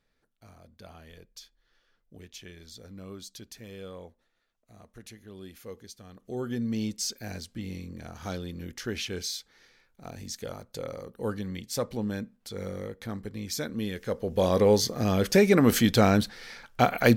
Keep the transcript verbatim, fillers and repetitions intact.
uh, diet, which is a nose to tail, uh, particularly focused on organ meats as being uh, highly nutritious. Uh, he's got uh, organ meat supplement uh, company. Sent me a couple bottles. Uh, I've taken them a few times. I, I